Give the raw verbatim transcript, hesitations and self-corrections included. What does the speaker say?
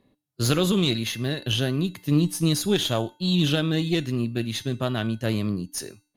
Zrozumieliśmy, że nikt nic nie słyszał i że my jedni byliśmy panami tajemnicy.